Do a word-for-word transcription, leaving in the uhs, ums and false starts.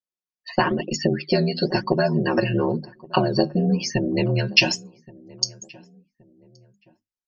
Sám jsem chtěl něco takového navrhnout, ale zatím jsem neměl čas.